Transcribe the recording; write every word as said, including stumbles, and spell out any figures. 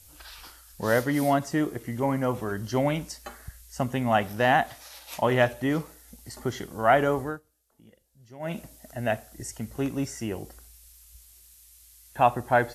wherever you want to. If you're going over a joint, something like that, all you have to do is push it right over the joint, and that is completely sealed. Copper pipes